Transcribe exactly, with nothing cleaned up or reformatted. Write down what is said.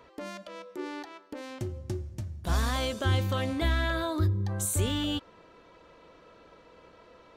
Bye bye for now. See